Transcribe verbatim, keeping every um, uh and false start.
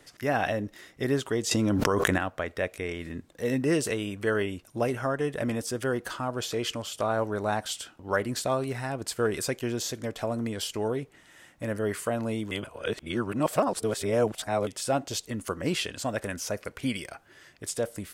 Yeah, and it is great seeing them broken out by decade. And it is a very lighthearted, I mean, it's a very conversational style, relaxed writing style you have. It's very, it's like you're just sitting there telling me a story in a very friendly, it's not just information. It's not like an encyclopedia. It's definitely